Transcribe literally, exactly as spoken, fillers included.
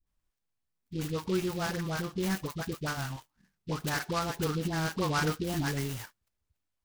Bilboko hirugarren barrutian kokatuta dago, Bost Arkuaga Turdinagako barrutien alegia.